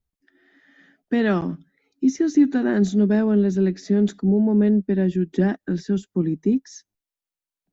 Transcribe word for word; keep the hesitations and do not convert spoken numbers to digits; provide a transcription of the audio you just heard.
Però, i si els ciutadans no veuen les eleccions com un moment per a jutjar els seus polítics?